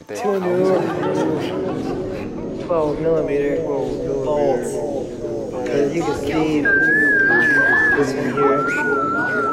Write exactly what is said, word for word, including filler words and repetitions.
twelve millimeter bolts, because you can see this one here.